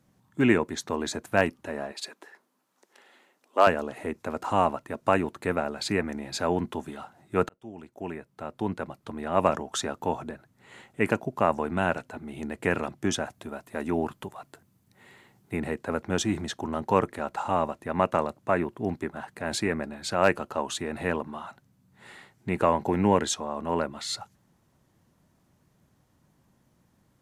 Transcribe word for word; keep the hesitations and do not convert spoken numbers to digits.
Yliopistolliset väittäjäiset. Laajalle heittävät haavat ja pajut keväällä siemeniensä untuvia, joita tuuli kuljettaa tuntemattomia avaruuksia kohden, eikä kukaan voi määrätä, mihin ne kerran pysähtyvät ja juurtuvat. Niin heittävät myös ihmiskunnan korkeat haavat ja matalat pajut umpimähkään siemenensä aikakausien helmaan. Niin kauan kuin nuorisoa on olemassa,